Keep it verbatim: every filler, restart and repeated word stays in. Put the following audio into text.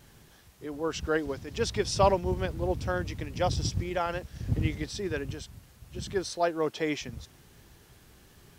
it works great with. It just gives subtle movement, little turns. You can adjust the speed on it, and you can see that it just, just gives slight rotations.